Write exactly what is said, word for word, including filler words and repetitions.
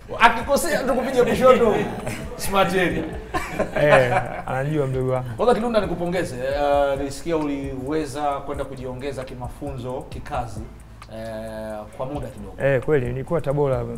Akikosea ndio kupiga kushoto. Smart area. Eh, anajua mdogo wangu. Kwanza Kilunda nikupongeze. Uh, nilisikia uliweza kwenda kujiongeza kimafunzo, kikazi uh, kwa muda kidogo. Eh, kweli nilikuwa Tabora